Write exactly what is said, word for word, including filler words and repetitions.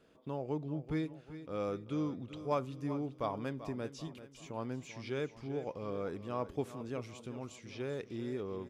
Maintenant, regrouper euh, deux ou trois vidéos par même thématique sur un même sujet pour euh, eh bien, approfondir justement le sujet et euh,